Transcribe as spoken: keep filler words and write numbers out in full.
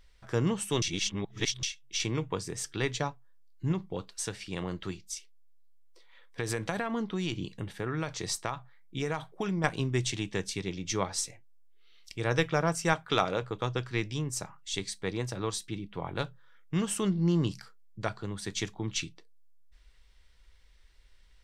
Dacă nu sunt și nu crești și nu păzesc legea, nu pot să fie mântuiți. Prezentarea mântuirii în felul acesta era culmea imbecilității religioase. Era declarația clară că toată credința și experiența lor spirituală nu sunt nimic dacă nu se circumcid.